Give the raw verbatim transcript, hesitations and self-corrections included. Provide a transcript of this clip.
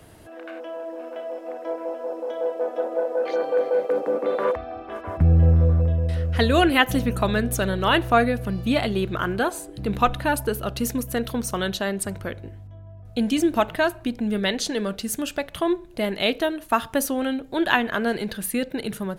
Hallo und herzlich willkommen zu einer neuen Folge von Wir erleben anders, dem Podcast des Autismuszentrums Sonnenschein Sankt Pölten. In diesem Podcast bieten wir Menschen im Autismus-Spektrum, deren Eltern, Fachpersonen und allen anderen Interessierten Informationen